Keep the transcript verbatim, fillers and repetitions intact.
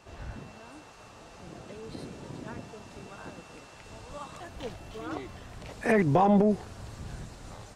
Echt bamboe.